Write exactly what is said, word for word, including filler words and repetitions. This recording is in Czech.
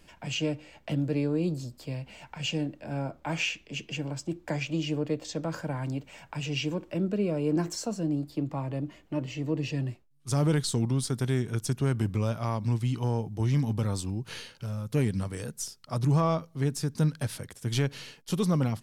a že embryo je dítě a že, až, že vlastně každý život je třeba chránit a že život embrya je nadsazený tím pádem nad život ženy. V závěrech soudu se tedy cituje Bible a mluví o božím obrazu. To je jedna věc. A druhá věc je ten efekt. Takže co to znamená v